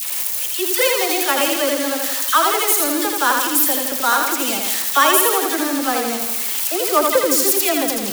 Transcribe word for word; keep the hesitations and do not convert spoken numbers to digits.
ഇത്രയും വലിയ കടയിൽ വരുന്നവർ അവരുടെ സ്വന്തം പാർക്കിംഗ് സ്ഥലത്ത് പാർക്ക് ചെയ്യാൻ പൈസ കൊടുക്കണമെന്ന് പറയുന്നത് എനിക്ക് ഒട്ടും വിശ്വസിക്കാൻ പറ്റുന്നു.